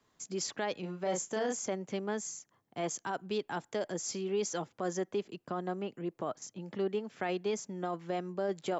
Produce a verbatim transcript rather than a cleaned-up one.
described investor sentiments as upbeat after a series of positive economic reports, including Friday's November jobs